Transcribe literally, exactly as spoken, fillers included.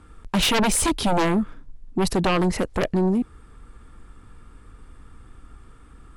I shall be sick, you know, Mister Darling said threateningly.